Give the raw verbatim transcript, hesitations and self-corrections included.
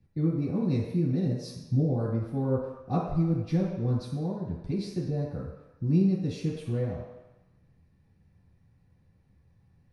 It would be only a few minutes more before up he would jump once more to pace the deck or lean at the ship's rail.